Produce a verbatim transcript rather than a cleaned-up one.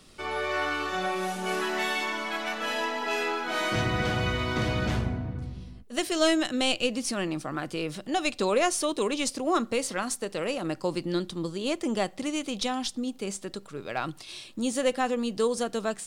Dhe fillojmë me edicionin informativ. Në Victoria sot u regjistruan pesë raste të reja me covid nineteen nga tridhjetë e gjashtë mijë teste të kryera. njëzet e katër mijë doza të vaksinë